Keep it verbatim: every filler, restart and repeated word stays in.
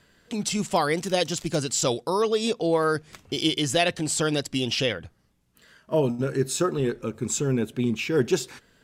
too far into that just because it's so early, or is that a concern that's being shared? Oh, no, it's certainly a concern that's being shared. Just